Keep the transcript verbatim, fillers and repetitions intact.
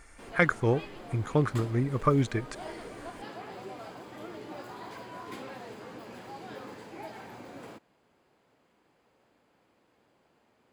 Hagthorpe incontinently opposed it.